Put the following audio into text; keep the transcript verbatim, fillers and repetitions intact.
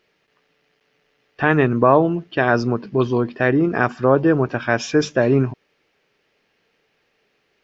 تننباوم که از بزرگترین افراد متخصص در این حوزه